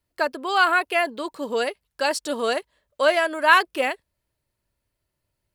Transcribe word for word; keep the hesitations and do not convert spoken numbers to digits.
कतबो अहाँकेँ दुःख होय, कष्ट होय, ओहि अनुरागकेँ